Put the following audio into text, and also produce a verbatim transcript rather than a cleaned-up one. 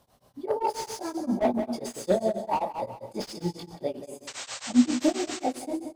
Your son went to serve at a distant place, and began as his